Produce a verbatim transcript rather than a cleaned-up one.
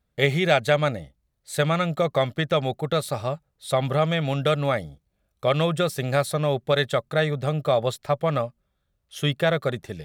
ଏହି ରାଜାମାନେ, ସେମାନଙ୍କ କମ୍ପିତ ମୁକୁଟ ସହ ସମ୍ଭ୍ରମେ ମୁଣ୍ଡ ନୁଆଁଇ କନୌଜ ସିଂହାସନ ଉପରେ ଚକ୍ରାୟୁଧଙ୍କ ଅବସ୍ଥାପନ ସ୍ୱୀକାର କରିଥିଲେ ।